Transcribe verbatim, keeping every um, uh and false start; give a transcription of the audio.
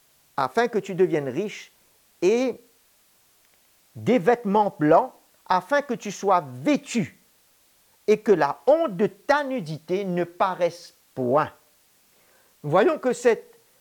afin que tu deviennes riche, et des vêtements blancs, afin que tu sois vêtu, et que la honte de ta nudité ne paraisse point. Nous voyons que cette